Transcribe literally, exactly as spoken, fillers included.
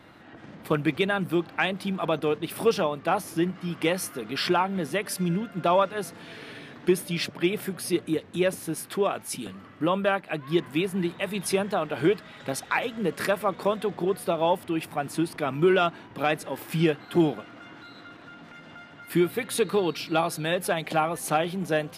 Von Beginn an wirkt ein Team aber deutlich frischer und das sind die Gäste. Geschlagene sechs Minuten dauert es, bis die Spreefüchse ihr erstes Tor erzielen. Blomberg agiert wesentlich effizienter und erhöht das eigene Trefferkonto kurz darauf durch Franziska Müller bereits auf vier Tore. Für Füchse-Coach Lars Melzer ein klares Zeichen, sein